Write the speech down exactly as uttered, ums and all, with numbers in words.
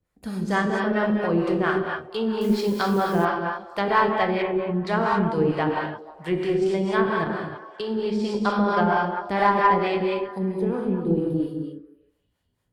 ꯇꯨꯝꯖꯥꯅ ꯃꯔꯝ ꯑꯣꯏꯗꯨꯅ ꯏꯪ ꯂꯤꯁꯤꯡ ꯑꯃꯒ ꯇꯔꯥꯇꯔꯦꯠ ꯍꯨꯝꯗ꯭ꯔꯥꯍꯨꯝꯗꯣꯏꯗ ꯕ꯭ꯔꯤꯇꯤꯁ ꯂꯩꯉꯥꯛꯅ ꯏꯪ ꯂꯤꯁꯤꯡ ꯑꯃꯒ ꯇꯔꯥꯇꯔꯦꯠ ꯍꯨꯝꯐꯨꯇꯔꯥꯍꯨꯝꯗꯣꯏꯒꯤ